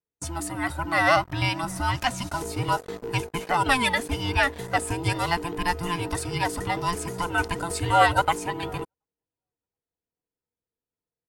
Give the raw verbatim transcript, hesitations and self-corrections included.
En la jornada, pleno sol, casi con cielo despejado. Mañana seguirá ascendiendo la temperatura, el viento seguirá soplando del sector norte con cielo algo parcialmente